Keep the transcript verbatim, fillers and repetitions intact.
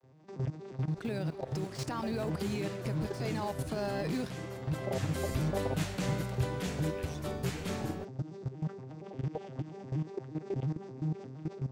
Kleuren door. Ik sta nu ook hier. Ik heb twee en een half uh, uur.